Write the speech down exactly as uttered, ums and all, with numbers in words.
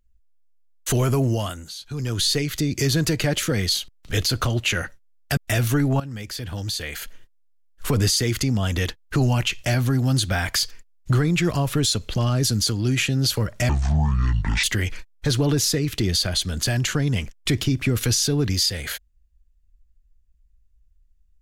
For the ones who know safety isn't a catchphrase, it's a culture. And everyone makes it home safe. For the safety-minded who watch everyone's backs, Grainger offers supplies and solutions for every industry, as well as safety assessments and training to keep your facilities safe.